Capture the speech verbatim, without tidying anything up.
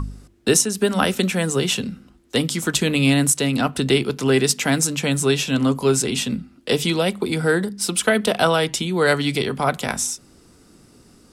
This has been Life in Translation. Thank you for tuning in and staying up to date with the latest trends in translation and localization. If you like what you heard, subscribe to L I T wherever you get your podcasts.